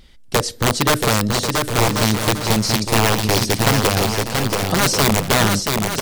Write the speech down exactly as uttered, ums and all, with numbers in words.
gets bunch of their friends, bunch of their friends, and fifteen, sixteen kids that come down. I'm not saying the band,